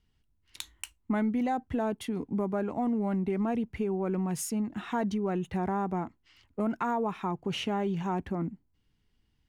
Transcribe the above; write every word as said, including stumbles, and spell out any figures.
Mambila Plateau babal on wonde mari pewol masin ha diwal Taraba, ɗon aawa haako shayi ha ton.